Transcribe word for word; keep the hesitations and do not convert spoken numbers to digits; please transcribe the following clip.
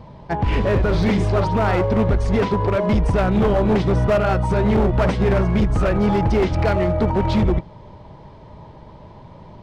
Эта жизнь сложна и трудно к свету пробиться, но нужно стараться, не упасть, не разбиться, не лететь камнем в ту пучину.